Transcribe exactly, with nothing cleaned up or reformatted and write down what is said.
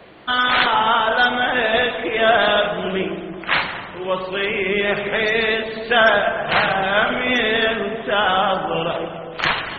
عالمك يا ابني وصيح السهم ينتظرك